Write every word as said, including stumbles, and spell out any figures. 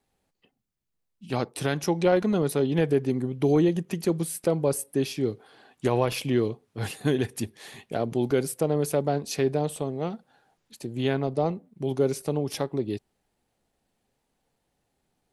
Ya tren çok yaygın da mesela yine dediğim gibi doğuya gittikçe bu sistem basitleşiyor. Yavaşlıyor. Öyle öyle diyeyim. Ya Bulgaristan'a mesela ben şeyden sonra işte Viyana'dan Bulgaristan'a uçakla geçtim.